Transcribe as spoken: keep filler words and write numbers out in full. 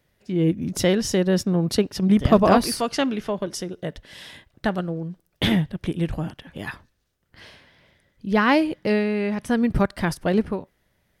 I, i talesætte sådan nogle ting, som lige ja, popper op. For eksempel i forhold til, at der var nogen, der blev lidt rørt. Ja. Jeg øh, har taget min podcast brille på,